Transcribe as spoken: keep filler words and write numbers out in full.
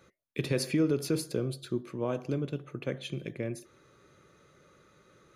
It has fielded systems to provide limited protection against